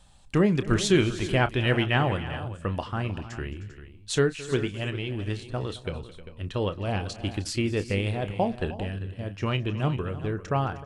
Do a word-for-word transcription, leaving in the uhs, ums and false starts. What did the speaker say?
During the pursuit, the captain every now and then, from behind a tree, searched for the enemy with his telescope, until at last he could see that they had halted and had joined a number of their tribe.